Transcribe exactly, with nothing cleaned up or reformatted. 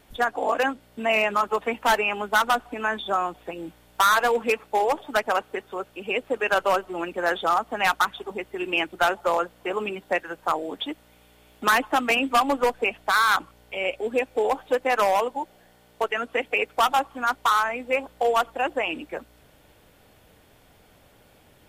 que agora, né, nós ofertaremos a vacina Janssen para o reforço daquelas pessoas que receberam a dose única da Janssen, né, a partir do recebimento das doses pelo Ministério da Saúde, mas também vamos ofertar é, o reforço heterólogo, podendo ser feito com a vacina Pfizer ou AstraZeneca.